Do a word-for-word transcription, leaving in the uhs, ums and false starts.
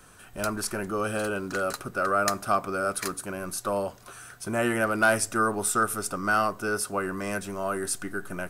And I'm just going to go ahead and uh, put that right on top of there. That's where it's going to install. So now you're going to have a nice durable surface to mount this while you're managing all your speaker connections.